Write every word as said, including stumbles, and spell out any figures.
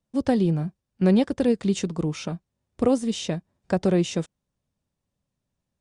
Вуталина, но некоторые кличут груша. Прозвище, которое еще в